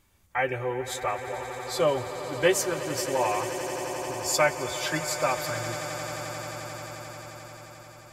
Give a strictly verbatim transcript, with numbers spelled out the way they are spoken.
Idaho stop law. So the basis of this law is the cyclist treat stop signs